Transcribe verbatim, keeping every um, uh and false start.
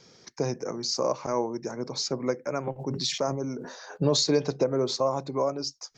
اجتهد قوي الصراحه، ودي حاجه تحسب لك. انا ما كنتش بعمل نص اللي انت بتعمله الصراحه، تو بي اونست.